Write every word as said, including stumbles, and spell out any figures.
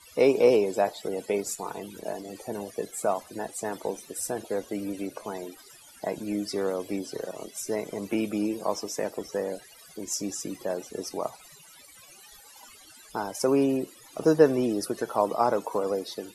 A A is actually a baseline, an antenna with itself, and that samples the center of the U V plane at U zero, V zero. And B B also samples there, and C C does as well. Uh, so we, other than these, which are called autocorrelation,